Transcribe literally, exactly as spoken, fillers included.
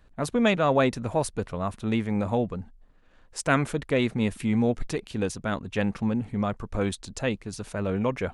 As we made our way to the hospital after leaving the Holborn, Stamford gave me a few more particulars about the gentleman whom I proposed to take as a fellow lodger.